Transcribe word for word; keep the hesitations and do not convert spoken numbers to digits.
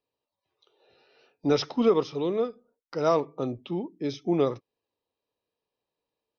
Nascuda a Barcelona, Queralt Antú és una artista nascuda a Barcelona.